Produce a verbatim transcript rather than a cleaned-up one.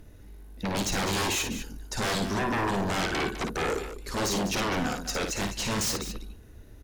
In retaliation, Todd brutally murdered the bird, causing Juggernaut to attack Cassidy.